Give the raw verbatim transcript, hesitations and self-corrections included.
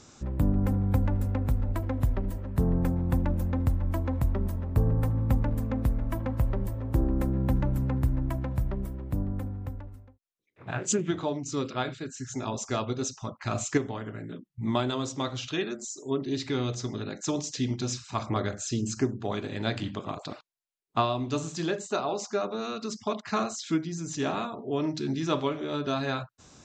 Herzlich willkommen zur dreiundvierzigsten Ausgabe des Podcasts Gebäudewende. Mein Name ist Markus Strelitz und ich gehöre zum Redaktionsteam des Fachmagazins Gebäude-Energieberater. Ähm, das ist die letzte Ausgabe des Podcasts für dieses Jahr und in dieser wollen wir daher